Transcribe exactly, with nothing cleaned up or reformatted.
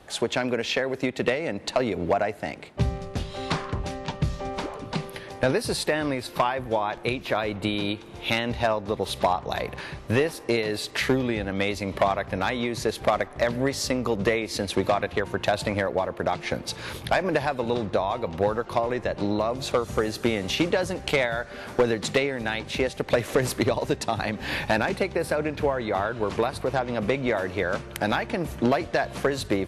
which I'm going to share with you today and tell you what I think. Now this is Stanley's five watt H I D handheld little spotlight. This is truly an amazing product, and I use this product every single day since we got it here for testing here at Water Productions. I happen to have a little dog, a border collie, that loves her Frisbee, and she doesn't care whether it's day or night. She has to play Frisbee all the time, and I take this out into our yard. We're blessed with having a big yard here, and I can light that Frisbee